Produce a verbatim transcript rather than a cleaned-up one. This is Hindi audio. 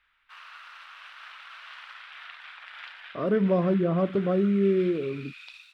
अरे वहाँ यहाँ तो भाई ये